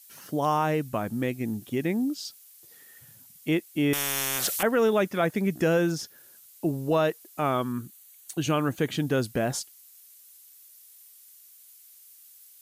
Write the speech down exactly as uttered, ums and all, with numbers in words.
Fly by Megan Giddings. It is, I really liked it. I think it does what um, genre fiction does best.